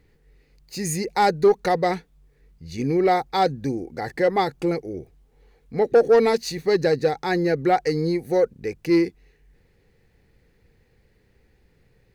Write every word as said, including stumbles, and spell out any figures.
Tsizi ado kaba, dzinu la ado gake maklẽ o. Mɔkpɔkpɔ na tsi ƒe dzadza anye blaenyi vɔ ɖekɛ.